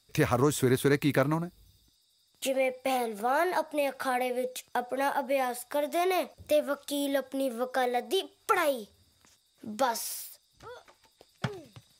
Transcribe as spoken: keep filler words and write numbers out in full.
थे हर रोज सवेरे सवेरे की करना उन्हें? जिवें पहलवान अपने अखाड़े विच अपना अभ्यास करदे ने ते वकील अपनी वकालत दी पढ़ाई। बस